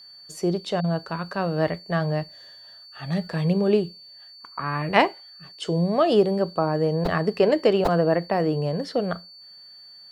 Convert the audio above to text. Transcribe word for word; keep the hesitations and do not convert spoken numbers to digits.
சிரித்தாங்க, காக்காவை விரட்டினாங்க. ஆனால் கனிமொழி, அட சும்மா இருங்கப்பா, அது என்ன, அதுக்கு என்ன தெரியும், அதை விரட்டாதீங்கன்னு சொன்னான்.